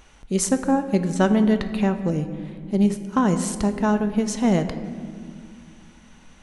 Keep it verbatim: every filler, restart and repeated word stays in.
Isaka examined it carefully, and his eyes stuck out of his head.